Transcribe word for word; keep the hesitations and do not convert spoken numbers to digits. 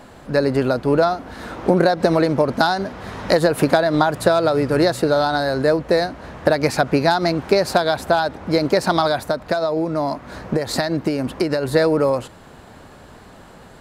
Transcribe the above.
de legislatura. Un repte molt important és el ficar en marxa l'auditoria ciutadana del deute perquè sapiguem en què s'ha gastat i en què s'ha malgastat cada un dels cèntims i dels euros